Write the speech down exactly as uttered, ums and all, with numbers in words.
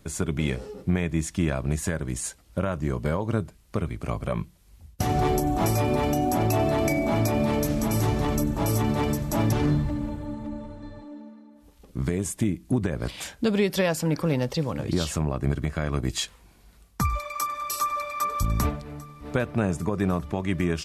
Srbije, medijski javni servis. Radio Beograd, prvi program. Vesti u devet. Dobro jutro, ja sam Nikolina Trivunović. Ja sam Vladimir Mihajlović. petnaest godina od pogibije